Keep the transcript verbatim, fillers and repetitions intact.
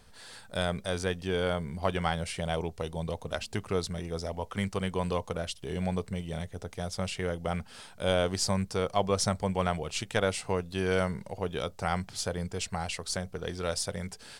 Ez egy hagyományos ilyen európai gondolkodást tükröz, meg igazából a clintoni gondolkodást, ugye ő mondott még ilyeneket a kilencvenes években, viszont abból a szempontból nem volt sikeres, hogy, hogy a Trump szerint és mások szerint, például Izrael szerint